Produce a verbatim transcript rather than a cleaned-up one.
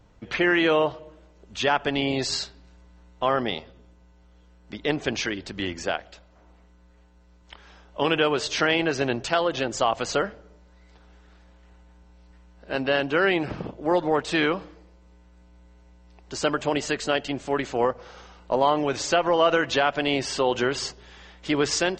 Imperial Japanese Army, the infantry to be exact. Onoda was trained as an intelligence officer. And then during World War Two, December twenty-sixth, nineteen forty-four, along with several other Japanese soldiers, he was sent